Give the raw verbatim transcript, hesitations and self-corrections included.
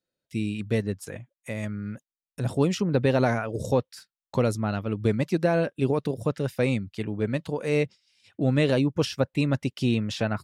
איבד את זה. אנחנו רואים שהוא מדבר על הרוחות כל הזמן, אבל הוא באמת יודע לראות רוחות רפאים, כאילו הוא באמת רואה, הוא אומר, היו פה שבטים עתיקים, שאנחנו